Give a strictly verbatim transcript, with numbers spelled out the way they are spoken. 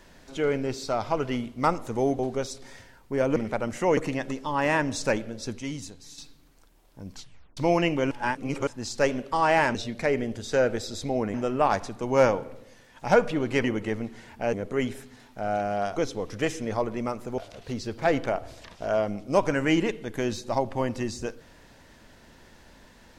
During this uh, holiday month of August, we are looking, in fact, I'm sure, looking at the I am statements of Jesus. And this morning we're looking at this statement, I am, as you came into service this morning, the light of the world. I hope you were given, you were given uh, a brief, uh, well, traditionally holiday month of August, a piece of paper. Um, I'm not going to read it because the whole point is that